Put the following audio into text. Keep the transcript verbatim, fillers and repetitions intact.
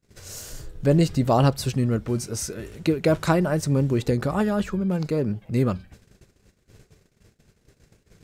wenn ich die Wahl habe zwischen den Red Bulls, es äh, gab keinen einzigen Moment, wo ich denke, ah ja, ich hole mir mal einen gelben. Nee, Mann.